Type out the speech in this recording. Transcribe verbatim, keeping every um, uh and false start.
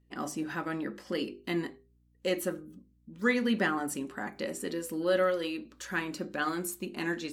else you have on your plate. And it's a really balancing practice. It is literally trying to balance the energies